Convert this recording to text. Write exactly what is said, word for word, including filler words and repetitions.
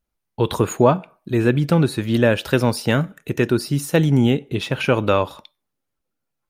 Autrefois, les habitants de ce village très ancien étaient aussi saliniers et chercheurs d'or.